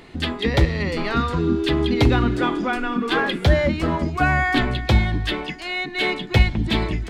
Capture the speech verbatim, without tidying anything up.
Yeah, yo, you gonna drop right on the way. I say you work in iniquity.